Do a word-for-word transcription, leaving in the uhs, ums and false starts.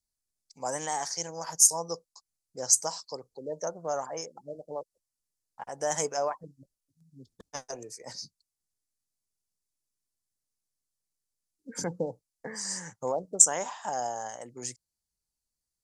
وبعدين لقى اخيرا واحد صادق بيستحقر الكليه بتاعته، فراح ايه خلاص ده هيبقى واحد مشرف يعني. هو انت صحيح البروجكت